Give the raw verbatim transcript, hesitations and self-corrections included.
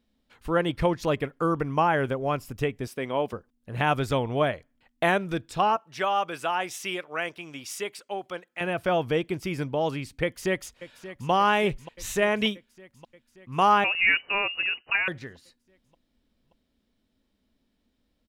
for any coach like an Urban Meyer that wants to take this thing over and have his own way. And the top job, as I see it, ranking the six open N F L vacancies in Ballsy's Pick Six, pick six my pick six, Sandy, pick six, pick six, my Chargers.